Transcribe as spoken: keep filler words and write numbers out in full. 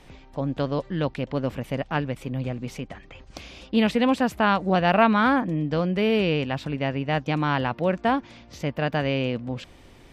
con todo lo que puede ofrecer al vecino y al visitante. Y nos iremos hasta Guadarrama, donde la solidaridad llama a la puerta. Se trata de buscar